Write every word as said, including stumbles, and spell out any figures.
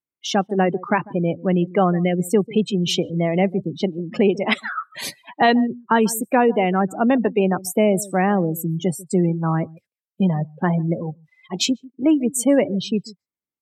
shoved a load of crap in it when he'd gone, and there was still pigeon shit in there and everything. She hadn't even cleared it out. um, I used to go there, and I'd, I remember being upstairs for hours and just doing like, you know, playing little, and she'd leave you to it, and she'd